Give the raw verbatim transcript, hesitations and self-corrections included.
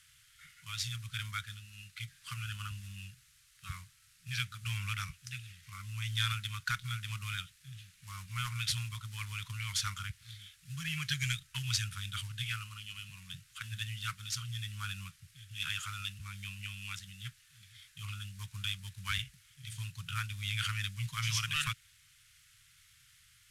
waaw sëñ Abdou Karim Mbacke nag moom képp xam na ne man ak moom moom waaw nit ak doomam la daal waaw mooy ñaanal di ma kàttanal di ma dooleel waaw may wax nag sama mbokki bool bool comme li wax sànq rek mbër yi ma tëgg nag aw ma seen fay ndax wax dëgg yàlla man ak ñoom ay morom lañ xañ na dañuy jàpp ne sax ñeneen ñi maa leen mag mais ay xale lañ maa ñoom ñoom maase ñun ñëpp yoo xam ne nañ bokk ndey bokk bàyyi di fonk rendez-vous yi nga xamee ne buñ ko amee war a def